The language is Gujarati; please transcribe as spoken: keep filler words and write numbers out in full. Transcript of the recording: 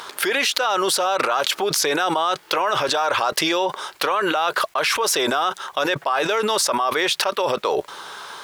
ફિરિશ્તા અનુસાર રાજપૂત સેનામાં ત્રણ હજાર હાથીઓ, ત્રણ લાખ અશ્વસેના અને પાયદળનો સમાવેશ થતો હતો.